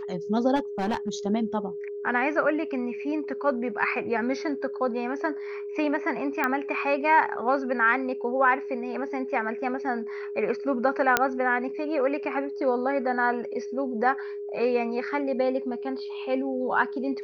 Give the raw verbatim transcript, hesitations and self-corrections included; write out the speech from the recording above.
في نظرك، فلأ مش تمام طبعًا. أنا عايزة أقول لِك إن في انتقاد بيبقى حل يعني مش انتقاد، يعني مثلًا say مثلًا أنتِ عملتِ حاجة غصبٍ عنِّك وهو عارف إن هي مثلًا أنتِ عملتيها مثلًا الأسلوب ده طلع غصبٍ عنِّك، فييجي يقول لِك يا حبيبتي والله ده أنا الأسلوب ده آآ يعني خلّي بالِك ما كانش حلو، وأكيد أنتِ